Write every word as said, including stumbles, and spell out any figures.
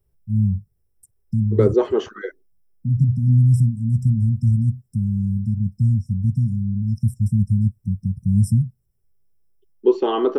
مم. طب بقت زحمة شوية. ممكن تقول لي مثلا أماكن أنت هناك آه، جربتها وحبيتها، أو مواقف حصلت هناك كانت كويسة؟ بص أنا عامة